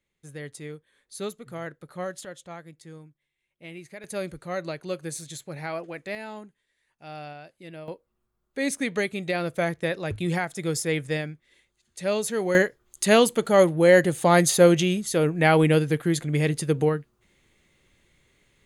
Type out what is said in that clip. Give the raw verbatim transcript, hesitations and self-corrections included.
is there too. So is Picard. Picard starts talking to him, and he's kind of telling Picard, like, look, this is just what how it went down. Uh, you know, basically breaking down the fact that, like, you have to go save them. Tells her where, tells Picard where to find Soji. So now we know that the crew's going to be headed to the Borg.